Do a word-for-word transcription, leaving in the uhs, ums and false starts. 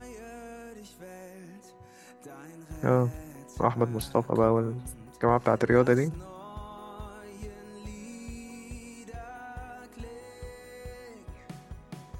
اه، واحمد مصطفى بقى والجماعه بتاعت الرياضه دي.